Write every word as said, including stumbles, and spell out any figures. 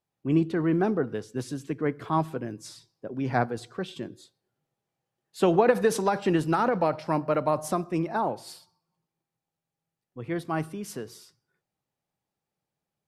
We need to remember this. This is the great confidence that we have as Christians. So what if this election is not about Trump, but about something else? Well, here's my thesis.